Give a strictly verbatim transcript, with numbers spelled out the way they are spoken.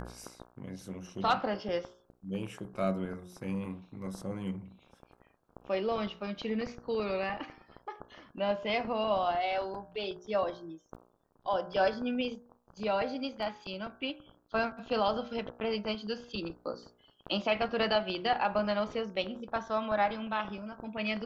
Mas um chute Sócrates. bem chutado mesmo, sem noção nenhuma. Foi longe, foi um tiro no escuro, né? Não, você errou. É o B, Diógenes. Ó, Diógenes, Diógenes da Sinope foi um filósofo representante dos cínicos. Em certa altura da vida, abandonou seus bens e passou a morar em um barril na companhia do